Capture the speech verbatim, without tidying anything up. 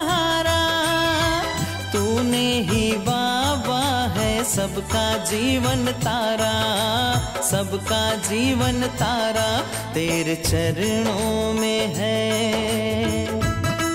सहारा, तूने ही बाबा है सबका जीवन तारा, सबका जीवन तारा तेरे चरणों में है।